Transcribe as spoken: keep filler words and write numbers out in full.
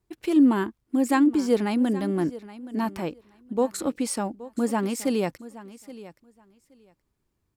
बे फिल्मआ मोजां बिजिरनाय मोनदोंमोन, नाथाय बक्स अफिसाव मोजाङै सोलियाखै।